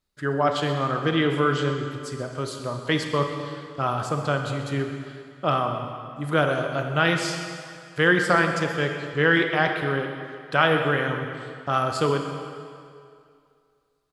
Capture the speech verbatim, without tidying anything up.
If you're watching on our video version, you can see that posted on Facebook, uh, sometimes YouTube. Um, you've got a, a nice, very scientific, very accurate diagram. Uh, so it